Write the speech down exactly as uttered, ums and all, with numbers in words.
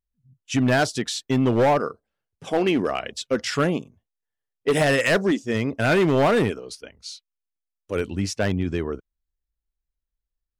gymnastics in the water, pony rides, a train. It had everything, and I didn't even want any of those things. But at least I knew they were there.